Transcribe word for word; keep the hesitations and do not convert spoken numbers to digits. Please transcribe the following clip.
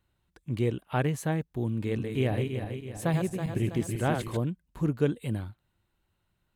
ᱜᱮᱞᱟᱨᱮᱥᱟᱭ ᱯᱩᱱᱜᱮᱞ ᱮᱭᱟᱭ ᱥᱟᱹᱦᱤᱛ ᱵᱨᱤᱴᱤᱥ ᱨᱟᱡᱽ ᱠᱷᱚᱱ ᱯᱷᱩᱨᱜᱟᱹᱞ ᱮᱱᱟ ᱾